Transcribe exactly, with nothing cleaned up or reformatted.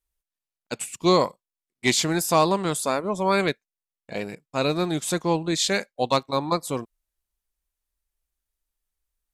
E, tutku geçimini sağlamıyorsa abi o zaman evet. Yani paranın yüksek olduğu işe odaklanmak zorunda.